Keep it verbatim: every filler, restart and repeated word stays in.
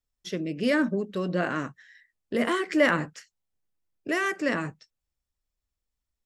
שמגיע הוא תודעה. לאט לאט, לאט לאט.